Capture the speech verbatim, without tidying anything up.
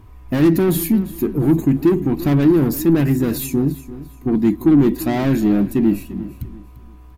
Elle est ensuite recrutée pour travailler en scénarisation pour des courts-métrages et un téléfilm.